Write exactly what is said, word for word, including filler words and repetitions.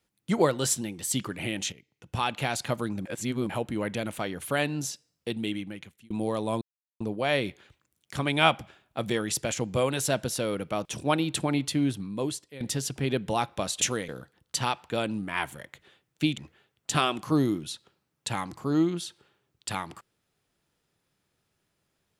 You are listening to Secret Handshake, the podcast covering the myths that help you identify your friends and maybe make a few more along the way. Coming up, a very special bonus episode about twenty twenty-two's most anticipated blockbuster, Top Gun Maverick, featuring Tom Cruise. Tom Cruise? Tom Cruise.